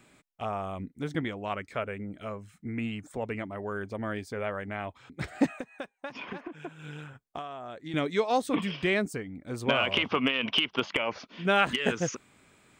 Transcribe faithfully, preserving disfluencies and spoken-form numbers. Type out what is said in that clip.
Um, there's going to be a lot of cutting of me flubbing up my words. I'm already say that right now. uh, you know, you also do dancing as well. No, keep them in. Keep the scuff. Nah. Yes.